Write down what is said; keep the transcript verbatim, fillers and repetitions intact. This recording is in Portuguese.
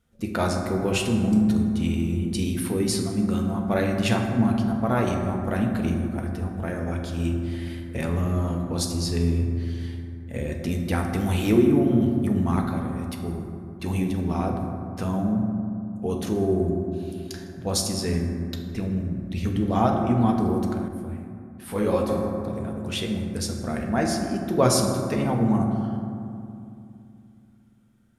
de casa que eu gosto muito de, de ir foi, se não me engano, a praia de Jacumã, aqui na Paraíba. É uma praia incrível, cara. Tem uma praia lá que ela, posso dizer, é, tem, tem, tem um rio e um, e um mar, cara. É, tipo, tem um rio de um lado, então, outro, posso dizer, tem um rio de um lado e um mar do outro, cara. Foi, foi ótimo, tá ligado? Gostei muito dessa praia. Mas e tu, assim, tu tem alguma